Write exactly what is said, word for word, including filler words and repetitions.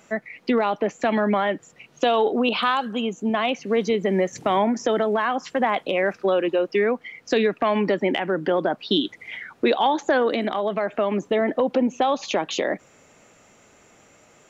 throughout the summer months. So we have these nice ridges in this foam, so it allows for that airflow to go through, so your foam doesn't ever build up heat. We also, in all of our foams, they're an open cell structure.